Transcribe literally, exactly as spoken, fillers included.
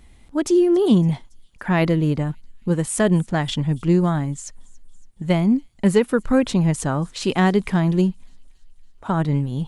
"What do you mean?" cried Alida, with a sudden flash in her blue eyes. Then, as if reproaching herself, she added kindly, "Pardon me,